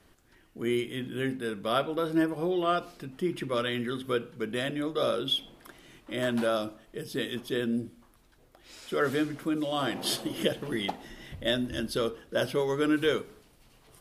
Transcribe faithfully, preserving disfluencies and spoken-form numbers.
We it, the Bible doesn't have a whole lot to teach about angels, but but Daniel does, and uh, it's it's in sort of in between the lines. You got to read, and and so that's what we're going to do.